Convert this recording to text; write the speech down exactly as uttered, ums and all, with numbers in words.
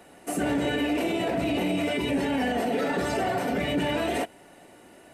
Sunday.